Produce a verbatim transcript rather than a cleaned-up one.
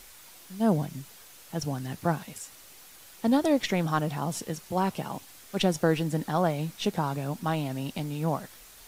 No one has won that prize. Another extreme haunted house is Blackout, which has versions in L A, Chicago, Miami, and New York.